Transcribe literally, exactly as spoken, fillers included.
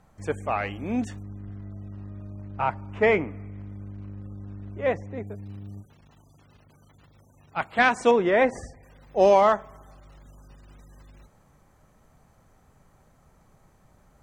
to find a king. Yes, Nathan. A castle, yes, or